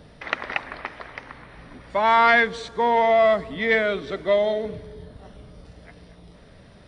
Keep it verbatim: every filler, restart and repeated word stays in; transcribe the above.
Five score years ago,